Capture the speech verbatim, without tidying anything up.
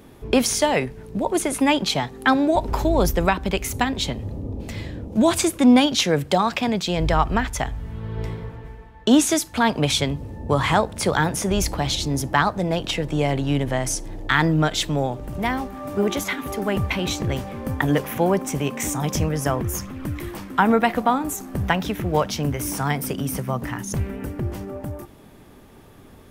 If so, what was its nature and what caused the rapid expansion? What is the nature of dark energy and dark matter? E S A's Planck mission will help to answer these questions about the nature of the early universe and much more. Now, we will just have to wait patiently and look forward to the exciting results. I'm Rebecca Barnes. Thank you for watching this Science at E S A vodcast.